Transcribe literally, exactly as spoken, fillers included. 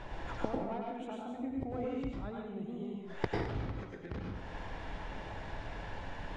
और हमारे प्रशासन में कोई भाई नहीं है।